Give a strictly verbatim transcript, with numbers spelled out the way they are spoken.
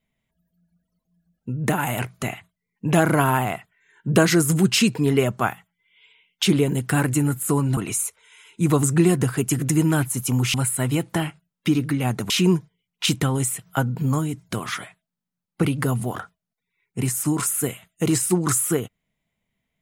Дайрте, Дарае, даже звучит нелепо. Члены координационнулись, и во взглядах этих двенадцати мужчин совета, переглядывающих, читалось одно и то же. Приговор. Ресурсы, ресурсы.